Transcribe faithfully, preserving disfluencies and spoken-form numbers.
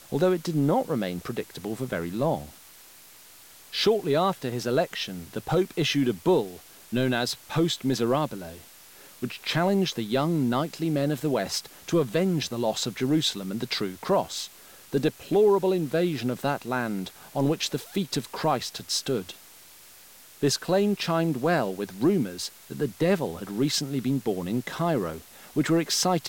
although it did not remain predictable for very long. Shortly after his election, the Pope issued a bull known as Post Miserabile, which challenged the young knightly men of the West to avenge the loss of Jerusalem and the true cross, the deplorable invasion of that land on which the feet of Christ had stood. This claim chimed well with rumours that the devil had recently been born in Cairo, which were exciting